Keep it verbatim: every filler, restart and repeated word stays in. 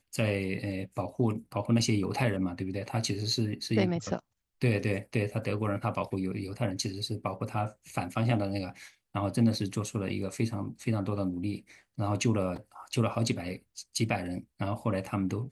在呃保护保护那些犹太人嘛，对不对？他其实是是对，一个，没错。对对对，他德国人，他保护犹犹太人，其实是保护他反方向的那个，然后真的是做出了一个非常非常多的努力，然后救了救了好几百几百人，然后后来他们都